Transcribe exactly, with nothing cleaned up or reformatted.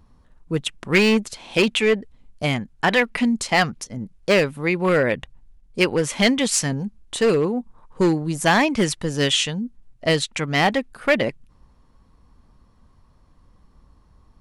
which breathed hatred and utter contempt in every word. It was Henderson, too, who resigned his position as dramatic critic